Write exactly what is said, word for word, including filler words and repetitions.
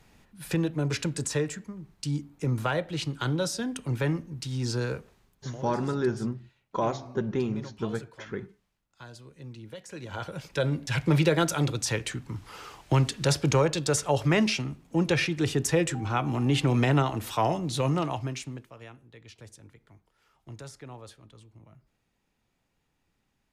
findet man bestimmte Zelltypen, die im Weiblichen anders sind. Und wenn diese Formalism cost the Danes the victory. Also in die Wechseljahre, dann hat man wieder ganz andere Zelltypen. Und das bedeutet, dass auch Menschen unterschiedliche Zelltypen haben und nicht nur Männer und Frauen, sondern auch Menschen mit Varianten der Geschlechtsentwicklung. Und das ist genau, was wir untersuchen wollen.